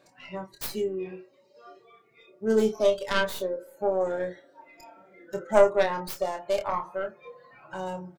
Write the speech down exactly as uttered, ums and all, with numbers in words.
I have to really thank Asher for the programs that they offer. Um,